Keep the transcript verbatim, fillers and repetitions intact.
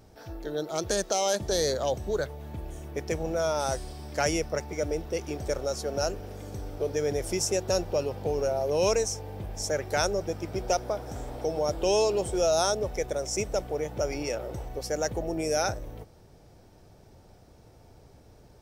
Antes estaba este, a oscuras. Esta es una calle prácticamente internacional donde beneficia tanto a los pobladores cercanos de Tipitapa como a todos los ciudadanos que transitan por esta vía. Entonces la comunidad